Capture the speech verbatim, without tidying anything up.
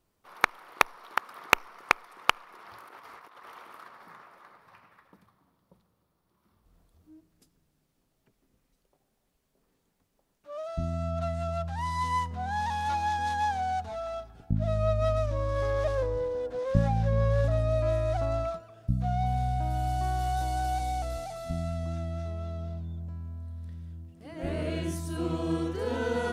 Praise to the